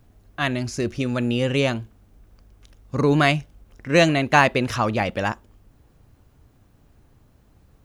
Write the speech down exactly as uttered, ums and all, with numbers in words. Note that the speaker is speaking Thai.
อ่านหนังสือพิมพ์วันนี้เรียงรู้ไหมเรื่องนั้นกลายเป็นข่าวใหญ่ไปละ